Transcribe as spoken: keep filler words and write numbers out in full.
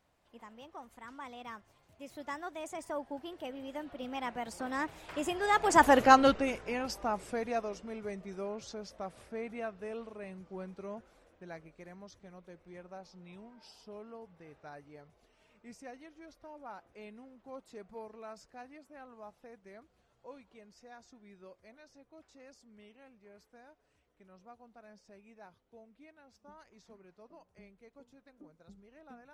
Y también con Fran Valera, disfrutando de ese show cooking que he vivido en primera persona y sin duda pues acercándote a esta feria dos mil veintidós, esta feria del reencuentro de la que queremos que no te pierdas ni un solo detalle. Y si ayer yo estaba en un coche por las calles de Albacete, hoy quien se ha subido en ese coche es Miguel Yeste, que nos va a contar enseguida con quién está y sobre todo en qué coche te encuentras. Miguel, adelante.